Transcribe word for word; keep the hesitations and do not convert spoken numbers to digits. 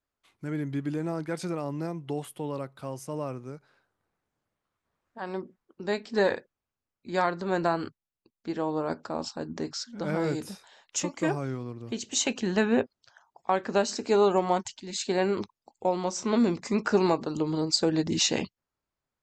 Ne bileyim, birbirlerini gerçekten anlayan dost olarak kalsalardı. Yani belki de yardım eden biri olarak kalsaydı Dexter daha iyiydi. Evet, çok Çünkü daha iyi olurdu. hiçbir şekilde bir arkadaşlık ya da romantik ilişkilerin olmasını mümkün kılmadı Luma'nın söylediği şey.